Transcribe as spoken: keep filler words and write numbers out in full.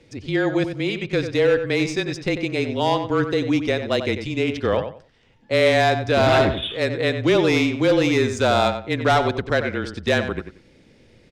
here with me because Derek Mason is taking a long birthday weekend like a teenage girl. And uh, nice. and, and Willie, Willie is uh, en route with the Predators to Denver.